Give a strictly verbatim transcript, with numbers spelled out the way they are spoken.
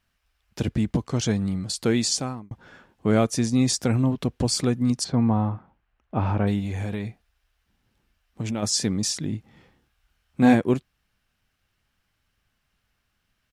Trpí pokořením, stojí sám, vojáci z něj strhnou to poslední, co má, a hrají hry. Možná si myslí, ne, ur...